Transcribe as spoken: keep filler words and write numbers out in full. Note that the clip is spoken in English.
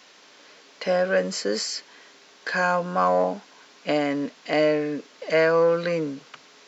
Terrence Carma and Allean